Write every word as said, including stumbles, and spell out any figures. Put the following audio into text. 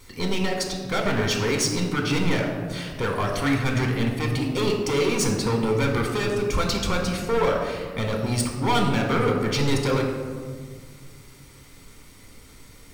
In the next governor's race in Virginia, there are three hundred fifty-eight days until November fifth, twenty twenty-four, and at least one member of Virginia's delegation